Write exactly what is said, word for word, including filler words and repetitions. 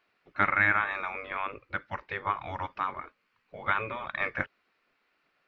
carrera en la Unión Deportiva Orotava, jugando en tercera.